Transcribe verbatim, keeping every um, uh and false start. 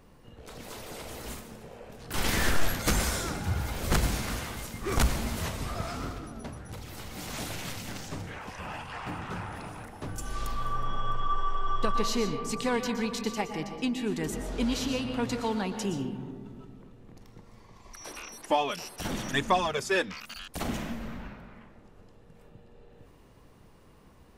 Doctor Shin, security breach detected. Intruders. Initiate Protocol nineteen. Fallen. They followed us in.